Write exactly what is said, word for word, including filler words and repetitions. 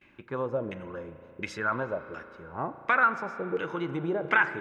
I kilo za minulej, když si nám nezaplatil. Paránca sem bude chodit vybírat prachy.